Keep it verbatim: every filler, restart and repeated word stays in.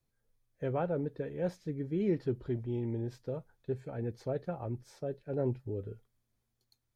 Er war damit der erste gewählte Premierminister, der für eine zweite Amtszeit ernannt wurde.